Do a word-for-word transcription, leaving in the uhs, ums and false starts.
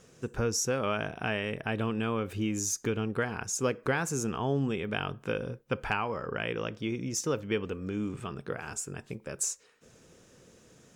suppose so. I, I I don't know if he's good on grass. Like, grass isn't only about the the power, right? Like, you, you still have to be able to move on the grass, and I think that's